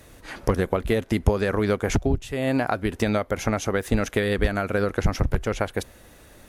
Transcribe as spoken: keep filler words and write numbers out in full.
pues de cualquier tipo de ruido que escuchen, advirtiendo a personas o vecinos que vean alrededor que son sospechosas que